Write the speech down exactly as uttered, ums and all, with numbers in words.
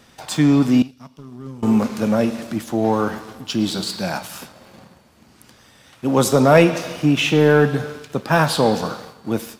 to the upper room the night before Jesus' death. It was the night he shared the Passover with